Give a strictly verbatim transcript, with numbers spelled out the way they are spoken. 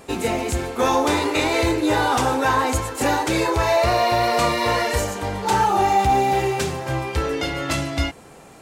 Days growing in your eyes. Tell me where's my way.